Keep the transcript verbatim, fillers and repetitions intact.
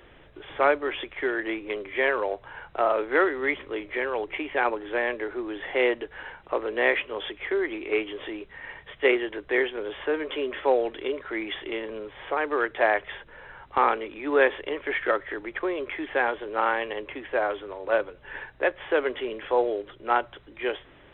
cybersecurity in general. Uh, very recently, General Keith Alexander, who is head of the National Security Agency, stated that there's been a seventeen-fold increase in cyber attacks on U S infrastructure between two thousand nine and two thousand eleven. That's seventeen-fold, not just